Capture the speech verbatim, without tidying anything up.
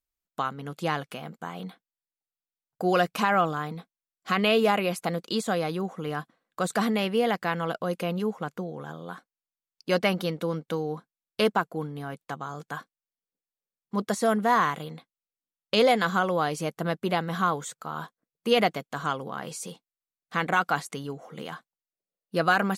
tappaa minut jälkeenpäin. Kuule Caroline, hän ei järjestänyt isoja juhlia, koska hän ei vieläkään ole oikein juhlatuulella. Jotenkin tuntuu epäkunnioittavalta. Mutta se on väärin. Elena haluaisi, että me pidämme hauskaa. Tiedät, että haluaisi. Hän rakasti juhlia. Ja varmasti